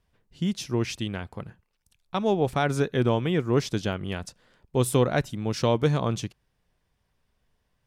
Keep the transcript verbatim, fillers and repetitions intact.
هیچ رشدی نکنه. اما با فرض ادامه رشد جمعیت با سرعتی مشابه آنچه